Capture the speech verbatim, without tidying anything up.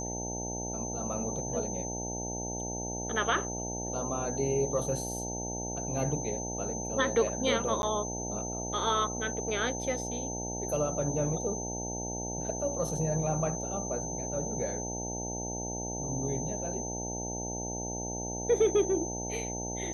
Lama ngudek paling ya. Kenapa? Lama di proses ngaduk ya paling. Ngaduknya, oh, oh. Uh, uh, ngaduknya aja sih. Tapi kalau delapan jam itu nggak tahu prosesnya yang lama itu apa sih, nggak tahu juga. Nungguinnya kali.